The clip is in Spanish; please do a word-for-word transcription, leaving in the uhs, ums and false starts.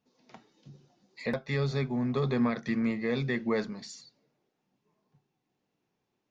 Era tío segundo de Martín Miguel de Güemes.